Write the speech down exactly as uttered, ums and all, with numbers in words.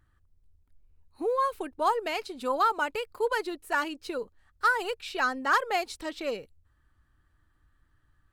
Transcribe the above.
હું આ football match જોવા માટે ખૂબ જ ઉત્સાહિત છું! આ એક શાનદાર મેચ થશે.